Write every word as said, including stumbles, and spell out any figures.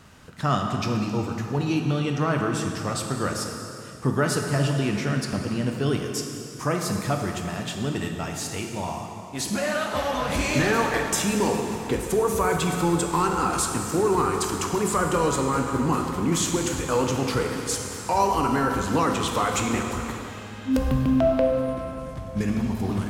Come to join the over twenty-eight million drivers who trust Progressive. Progressive Casualty Insurance Company and Affiliates. Price and coverage match limited by state law. It's better over here. Now at T-Mobile, get four five G phones on us and four lines for twenty-five dollars a line per month when you switch with eligible trade-ins. All on America's largest five G network. Minimum of four lines.